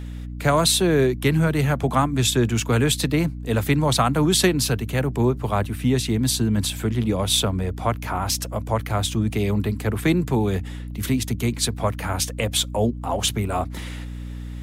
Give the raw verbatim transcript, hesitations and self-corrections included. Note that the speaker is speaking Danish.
Kan også øh, genhøre det her program, hvis øh, du skulle have lyst til det, eller finde vores andre udsendelser. Det kan du både på Radio fires hjemmeside, men selvfølgelig også som øh, podcast, og podcastudgaven, den kan du finde på øh, de fleste gængse podcast-apps og afspillere.